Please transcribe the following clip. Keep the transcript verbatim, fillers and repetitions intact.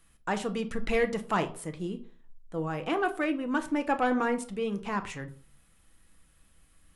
"I shall be prepared to fight," said he, "though I am afraid we must make up our minds to being captured."